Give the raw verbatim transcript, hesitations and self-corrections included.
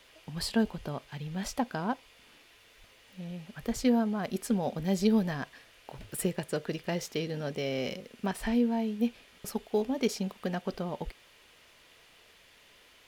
面白いことありましたか？えー、私はまあいつも同じような生活を繰り返しているので、まあ、幸いねそこまで深刻なことは起き